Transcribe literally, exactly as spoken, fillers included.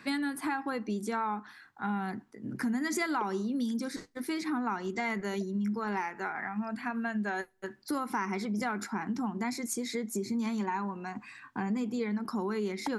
这边的菜会比较，呃，可能那些老移民就是非常老一代的移民过来的，然后他们的做法还是比较传统，但是其实几十年以来，我们呃内地人的口味也是有